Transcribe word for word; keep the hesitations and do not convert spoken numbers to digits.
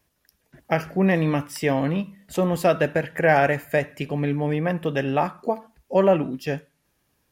Alcune animazioni sono usate per creare effetti come il movimento dell'acqua o la luce.